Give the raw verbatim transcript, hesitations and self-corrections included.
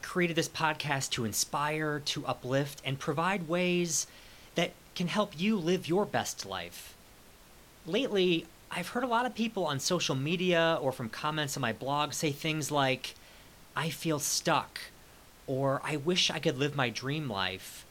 created this podcast to inspire, to uplift, and provide ways that can help you live your best life. Lately, I've heard a lot of people on social media or from comments on my blog say things like, I feel stuck, or I wish I could live my dream life,